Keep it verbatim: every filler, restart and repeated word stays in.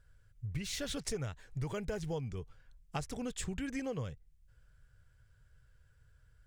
বিশ্বাস হচ্ছে না দোকানটা আজ বন্ধ। আজ তো কোনো ছুটির দিনও নয়।